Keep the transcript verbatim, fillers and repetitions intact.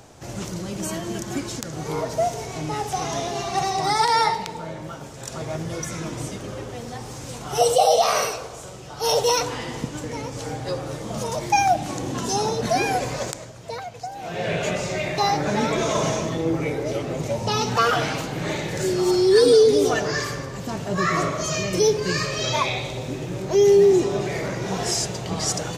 But the lady said, take a picture of the door, and that's the way. I can't bring them up. Like, I know someone can do it. I thought other girls. Sticky stuff.